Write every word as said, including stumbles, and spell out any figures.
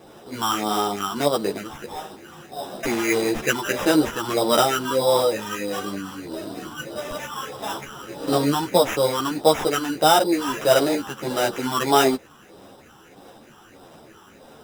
Ma, ma vabbè, eh, stiamo pensando, stiamo lavorando e non, non, posso, non posso lamentarmi, chiaramente come, come ormai